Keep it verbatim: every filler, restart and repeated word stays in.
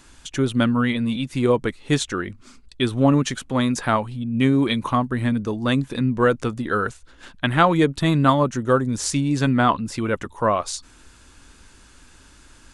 to his memory in the Ethiopic history is one which explains how he knew and comprehended the length and breadth of the earth, and how he obtained knowledge regarding the seas and mountains he would have to cross.